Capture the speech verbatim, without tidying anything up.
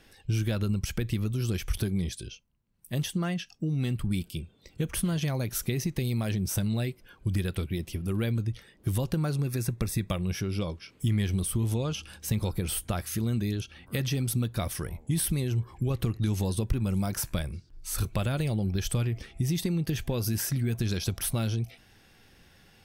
jogada na perspectiva dos dois protagonistas. Antes de mais, um momento wiki. A personagem Alex Casey tem a imagem de Sam Lake, o diretor criativo da Remedy, que volta mais uma vez a participar nos seus jogos. E mesmo a sua voz, sem qualquer sotaque finlandês, é James McCaffrey. Isso mesmo, o ator que deu voz ao primeiro Max Payne. Se repararem ao longo da história, existem muitas poses e silhuetas desta personagem